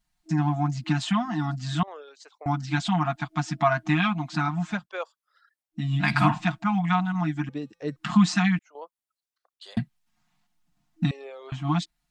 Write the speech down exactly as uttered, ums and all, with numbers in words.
C'est une revendication et en disant, heu, cette revendication, on va la faire passer par la terreur, donc ça va vous faire peur. Et ils veulent D'accord. faire peur au gouvernement, ils veulent être être pris au sérieux, tu vois? OK. Et heu, je vois